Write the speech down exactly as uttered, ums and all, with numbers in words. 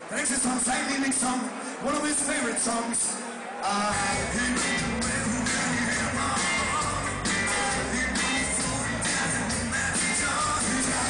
The next is song, slightly leading song, one of his favorite songs. Uh,